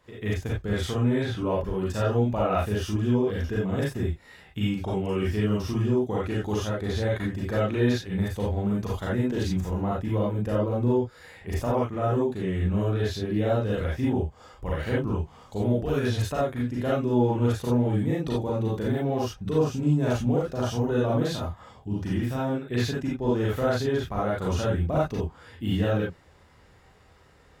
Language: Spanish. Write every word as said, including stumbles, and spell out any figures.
estas personas lo aprovecharon para hacer suyo el tema este. Y como lo hicieron suyo, cualquier cosa que sea criticarles en estos momentos calientes, informativamente hablando, estaba claro que no les sería de recibo. Por ejemplo, ¿cómo puedes estar criticando nuestro movimiento cuando tenemos dos niñas muertas sobre la mesa? Utilizan ese tipo de frases para causar impacto y ya de